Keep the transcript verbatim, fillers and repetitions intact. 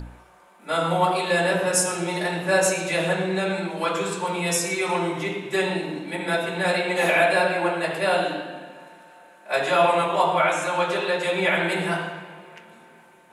ما هو إلا نفس من أنفاس جهنم وجزء يسير جدا مما في النار من العذاب والنكال، أجارنا الله عز وجل جميعا منها.